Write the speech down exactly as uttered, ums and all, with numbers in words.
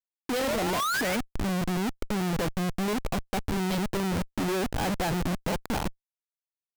Here the lecture will be in the view of supplemental materials are done before class.